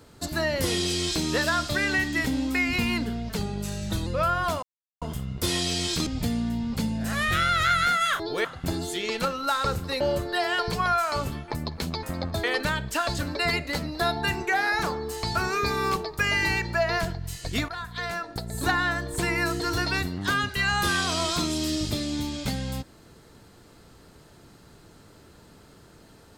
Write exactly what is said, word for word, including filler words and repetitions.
Things that I really didn't mean. Oh, ah! We've seen a lot of things in the damn world, and I touch them, they did nothing, girl. Ooh, baby, here I am, signed, sealed, delivered, I'm yours.